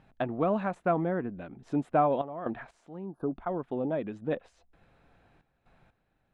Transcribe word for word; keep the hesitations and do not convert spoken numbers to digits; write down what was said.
and well hast thou merited them, since thou unarmed hast slain so powerful a knight as this."